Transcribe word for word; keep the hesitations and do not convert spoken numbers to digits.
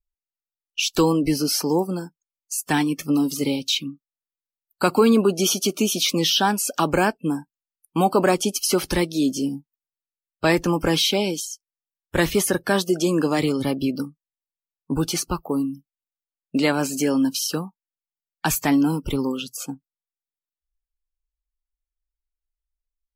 что он, безусловно, станет вновь зрячим. Какой-нибудь десятитысячный шанс обратно мог обратить все в трагедию. Поэтому, прощаясь, профессор каждый день говорил Рабиду: «Будьте спокойны, для вас сделано все, остальное приложится».